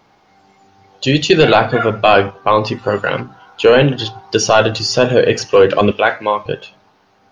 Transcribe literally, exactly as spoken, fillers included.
Due to the lack of a bug bounty program, Joanna decided to sell her exploit on the black market.